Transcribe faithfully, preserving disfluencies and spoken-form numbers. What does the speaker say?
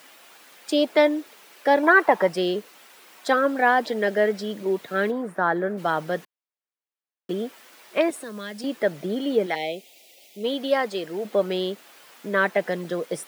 चेतन कर्नाटक जे चामराजनगर जी ॻोठाणी ज़ालुनि बाबति ऐं समाजी तब्दीलीअ लाइ मीडिया जे रूप में नाटकनि जो इस्तेमालु